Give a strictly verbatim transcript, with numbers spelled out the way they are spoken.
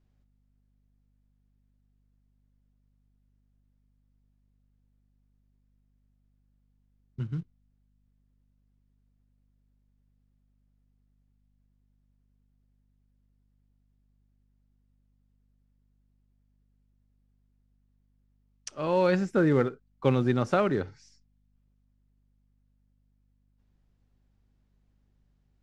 Ujú. Oh, eso está divertido. Con los dinosaurios.